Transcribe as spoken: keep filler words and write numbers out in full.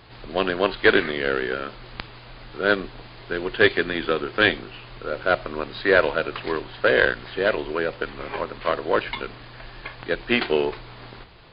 And when they once get in the area, then they would take in these other things. That happened when Seattle had its World's Fair, and Seattle's way up in the northern part of Washington. Yet people